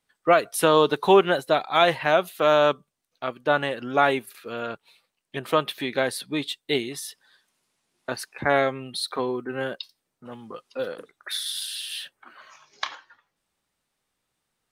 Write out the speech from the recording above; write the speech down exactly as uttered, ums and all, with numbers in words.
Right, so the coordinates that I have, uh, I've done it live uh, in front of you guys, which is as Cam's coordinate number X.